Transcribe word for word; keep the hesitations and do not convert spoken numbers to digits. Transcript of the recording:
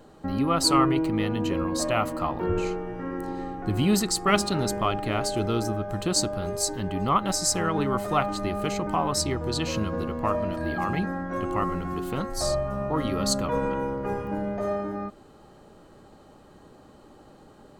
the U S Army Command and General Staff College. The views expressed in this podcast are those of the participants and do not necessarily reflect the official policy or position of the Department of the Army, Department of Defense, or U S government.